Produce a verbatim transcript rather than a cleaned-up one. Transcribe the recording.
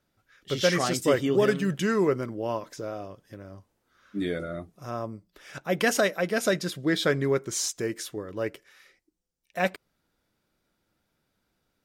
But She's then he's just like, what him. did you do? And then walks out, you know? Yeah. Um, I guess I, I guess I just wish I knew what the stakes were. Like, Echo